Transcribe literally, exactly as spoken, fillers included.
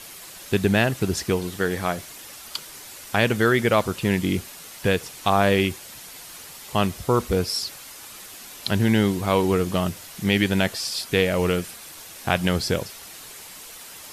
the demand for the skills was very high. I had a very good opportunity that I, on purpose, and who knew how it would have gone. Maybe the next day I would have had no sales.